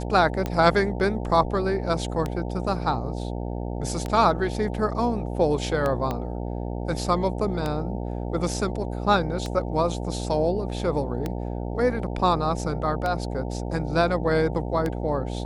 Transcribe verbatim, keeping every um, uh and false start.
Blackett having been properly escorted to the house, Missus Todd received her own full share of honor, and some of the men, with a simple kindness that was the soul of chivalry, waited upon us and our baskets, and led away the white horse.